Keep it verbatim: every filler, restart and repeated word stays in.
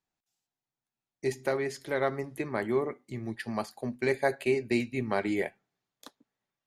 Esta vez claramente mayor y mucho más compleja que Lady Maria.